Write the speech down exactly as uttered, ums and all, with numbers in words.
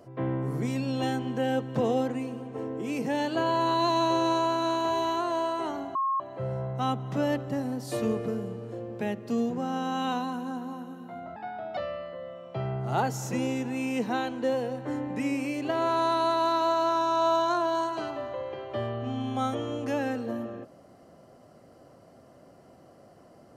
විලඳ පොරි ඉහලා අපට සුබ පැතුවා අසිරි හඬ දීලා මංගල